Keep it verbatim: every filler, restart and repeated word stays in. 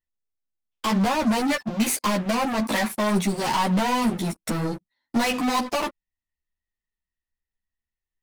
Ada banyak bis, ada mau travel juga ada gitu. Naik motor